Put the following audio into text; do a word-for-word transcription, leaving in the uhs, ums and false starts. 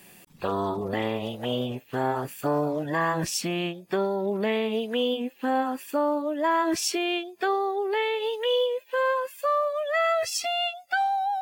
哆来咪发嗦拉西哆来咪发嗦拉西哆来咪发嗦拉西。